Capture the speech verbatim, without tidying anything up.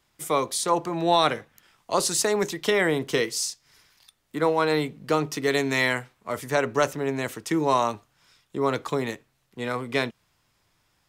folks, soap and water. Also, same with your carrying case. You don't want any gunk to get in there, or if you've had a breath mint in there for too long, you want to clean it. You know, again,